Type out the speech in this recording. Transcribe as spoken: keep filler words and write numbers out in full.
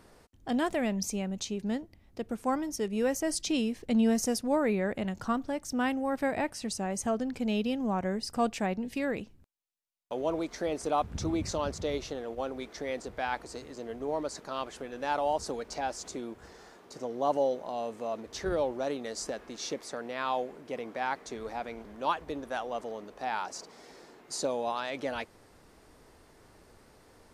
Another M C M achievement, the performance of U S S Chief and U S S Warrior in a complex mine warfare exercise held in Canadian waters called Trident Fury. A one-week transit up, two weeks on station, and a one-week transit back is, a, is an enormous accomplishment, and that also attests to, to the level of uh, material readiness that these ships are now getting back to, having not been to that level in the past. So uh, again, I